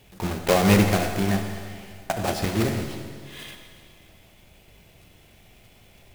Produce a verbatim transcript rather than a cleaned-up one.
como en toda América Latina, va a seguir ahí.